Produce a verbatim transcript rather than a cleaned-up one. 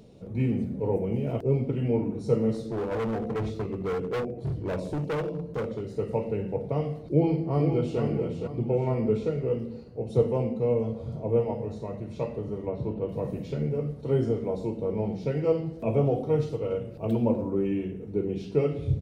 Din România. În primul semestru avem o creștere de opt la sută, ceea ce este foarte important. Un an de Schengen. După un an de Schengen, observăm că avem aproximativ șaptezeci la sută trafic Schengen, treizeci la sută non-Schengen. Avem o creștere a numărului de mișcări.